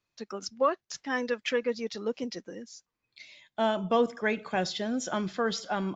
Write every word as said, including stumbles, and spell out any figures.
What kind of triggered you to look into this? Uh, both great questions. Um, first, um,